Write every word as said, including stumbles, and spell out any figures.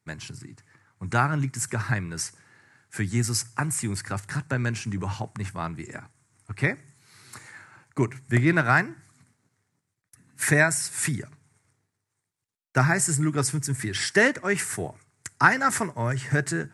Menschen sieht. Und darin liegt das Geheimnis für Jesus Anziehungskraft, gerade bei Menschen, die überhaupt nicht waren wie er. Okay? Gut, wir gehen da rein. Vers vier. Da heißt es in Lukas fünfzehn vier, stellt euch vor, einer von euch hätte